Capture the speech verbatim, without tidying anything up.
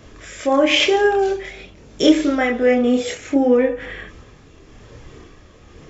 For sure, if my brain is full,